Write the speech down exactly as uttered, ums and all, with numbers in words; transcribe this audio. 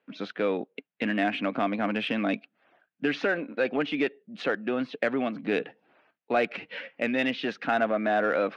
Francisco International Comedy Competition, like there's certain, like once you get start doing, everyone's good. Like, and then it's just kind of a matter of